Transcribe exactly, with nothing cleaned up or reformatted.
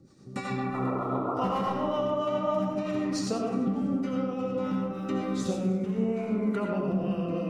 Alexandra, Sandunga.